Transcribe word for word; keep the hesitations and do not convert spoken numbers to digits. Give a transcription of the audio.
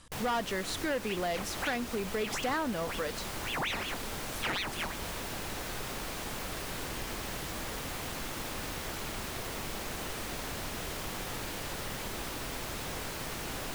Roger Scurvy Legs frankly breaks down over it.